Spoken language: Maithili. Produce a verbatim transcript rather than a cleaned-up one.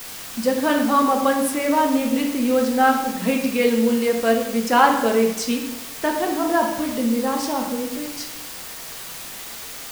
जखन हम अपन सेवानिवृत्त योजनाक घटि गेल मूल्य पर विचार करैत छी तखन हमरा बड्ड निराशा होइत अछि।